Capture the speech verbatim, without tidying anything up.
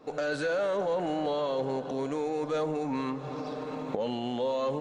أزاغ الله قلوبهم والله